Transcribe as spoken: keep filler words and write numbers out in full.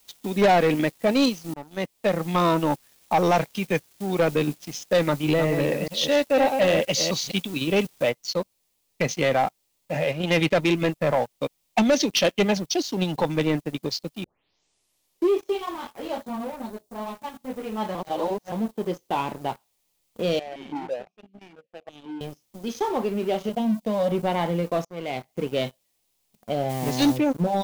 studiare il meccanismo, metter mano all'architettura del sistema di leve, eccetera, e, e sostituire il pezzo che si era eh, inevitabilmente rotto. A me succede, ti è mai successo un inconveniente di questo tipo? Sì, sì, no, ma io sono uno che trova sempre prima dopo, sono molto testarda. E, diciamo che mi piace tanto riparare le cose elettriche. Eh, esempio? Mo-